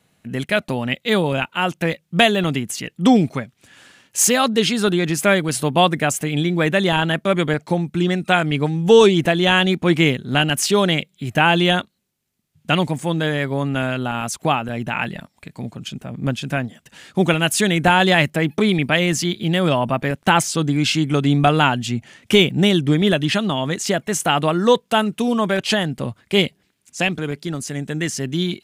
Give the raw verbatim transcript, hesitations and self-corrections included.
del cartone. E ora altre belle notizie. Dunque, se ho deciso di registrare questo podcast in lingua italiana è proprio per complimentarmi con voi italiani, poiché la nazione Italia, da non confondere con la squadra Italia, che comunque non c'entra, non c'entra niente. Comunque la nazione Italia è tra i primi paesi in Europa per tasso di riciclo di imballaggi, che nel duemiladiciannove si è attestato all'ottantuno per cento, che, sempre per chi non se ne intendesse di